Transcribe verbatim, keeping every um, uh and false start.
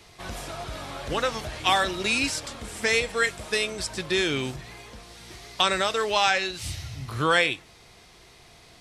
One of our least favorite things to do on an otherwise great